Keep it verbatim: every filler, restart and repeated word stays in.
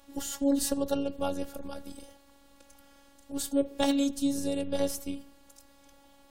उसूल से मुतल्लिक़ वाज़ेह फरमा दिए। उसमें पहली चीज़ ज़ेर बहस थी